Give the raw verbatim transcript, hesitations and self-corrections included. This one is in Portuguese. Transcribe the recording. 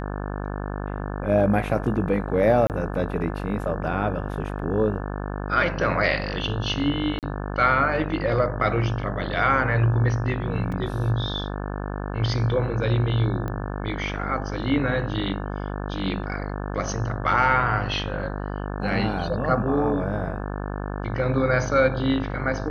É, mas tá tudo bem com ela? Tá, tá direitinho, saudável, sua esposa? Ah, então, é, a gente tá, evi- ela parou de trabalhar, né? No começo teve um, teve Isso. uns, uns sintomas aí meio, meio chatos ali, né? De, de ah, placenta baixa, daí a Ah, gente normal, acabou é. ficando nessa de ficar mais